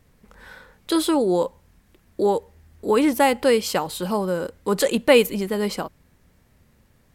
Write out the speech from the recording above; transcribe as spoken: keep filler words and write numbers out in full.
就是我我我一直在对小时候的我这一辈子一直在对小